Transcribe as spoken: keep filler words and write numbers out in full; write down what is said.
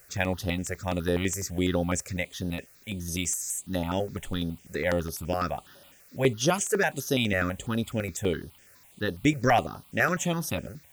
Channel ten. So kind of there is this weird almost connection that exists now between the eras of Survivor. We're just about to see now in twenty twenty-two that Big Brother, now on Channel seven,